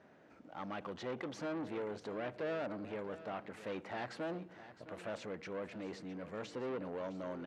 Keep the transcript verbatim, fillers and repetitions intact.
I'm Michael Jacobson, Vera's director, and I'm here with Doctor Faye Taxman, a professor at George Mason University and a well-known